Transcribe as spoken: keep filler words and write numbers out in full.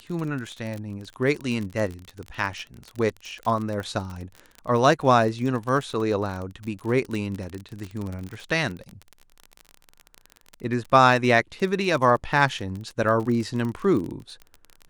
human understanding is greatly indebted to the passions, which, on their side, are likewise universally allowed to be greatly indebted to the human understanding. It is by the activity of our passions that our reason improves,